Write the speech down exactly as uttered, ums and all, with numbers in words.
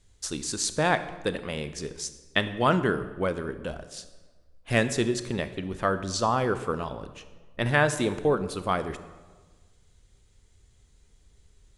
suspect that it may exist and wonder whether it does. Hence, it is connected with our desire for knowledge and has the importance of either